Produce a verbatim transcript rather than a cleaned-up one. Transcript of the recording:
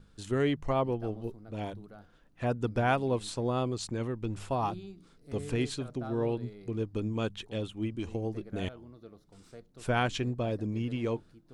It's very probable that, had the Battle of Salamis never been fought, the face of the world would have been much as we behold it now, fashioned by the mediocre